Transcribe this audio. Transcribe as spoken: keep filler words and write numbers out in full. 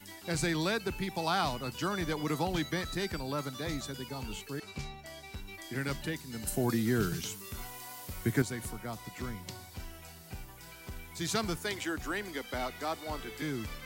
as they led the people out, a journey that would have only been taken eleven days had they gone the straight. It ended up taking them forty years because they forgot the dream. See, some of the things you're dreaming about, God wanted to do